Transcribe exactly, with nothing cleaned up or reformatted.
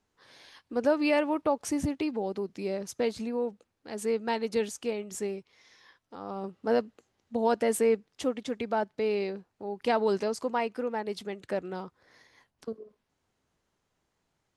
मतलब यार वो टॉक्सिसिटी बहुत होती है, स्पेशली वो ऐसे मैनेजर्स के एंड से। अ, मतलब बहुत ऐसे छोटी छोटी बात पे वो क्या बोलते हैं उसको, माइक्रो मैनेजमेंट करना। तो